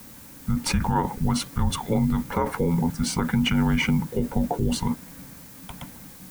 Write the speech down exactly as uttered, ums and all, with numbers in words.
The Tigra was built on the platform of the second generation Opel Corsa.